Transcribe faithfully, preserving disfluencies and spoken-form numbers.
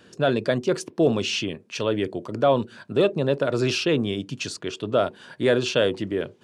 Финальный контекст помощи человеку, когда он дает мне на это разрешение этическое, что да, я разрешаю тебе